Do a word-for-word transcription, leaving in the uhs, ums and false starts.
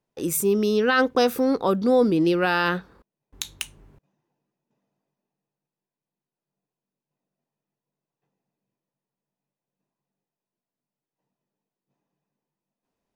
ìsinmi ráńpẹ́ fún ọdún òmìnira.